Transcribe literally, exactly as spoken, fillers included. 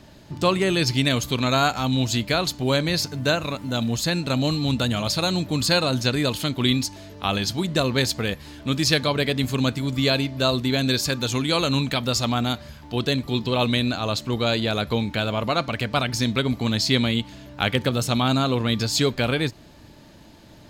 Tòlia i les Guineus tornarà a musicar els poemes de, de mossèn Ramon Muntanyola. Serà en un concert al Jardí dels Francolins a les vuit del vespre. Notícia que obre aquest informatiu diari del divendres set de juliol en un cap de setmana potent culturalment a l'Espluga i a la Conca de Barberà, perquè, per exemple, com coneixíem ahir, aquest cap de setmana l'organització Carreres